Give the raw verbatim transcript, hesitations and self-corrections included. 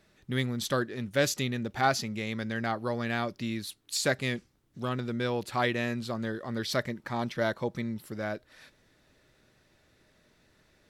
New England start investing in the passing game and they're not rolling out these second run-of-the-mill tight ends on their on their second contract, hoping for that